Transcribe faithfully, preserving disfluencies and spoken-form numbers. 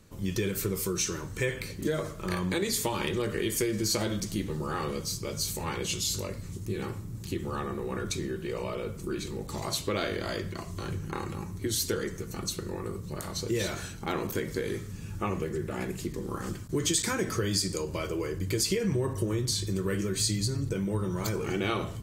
You did it for the first round pick. Yeah, um, and he's fine. Like, if they decided to keep him around, that's that's fine. It's just like, you know, keep him around on a one or two year deal at a reasonable cost. But I, I, don't, I, I don't know. He was their eighth defenseman going to the playoffs. I yeah, just, I don't think they. I don't think they're dying to keep him around. Which is kind of crazy, though, by the way, because he had more points in the regular season than Morgan Rielly. I know.